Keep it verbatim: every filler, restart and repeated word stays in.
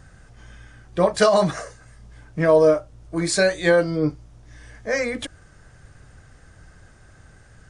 Don't tell them, you know, that we sent you and, hey, you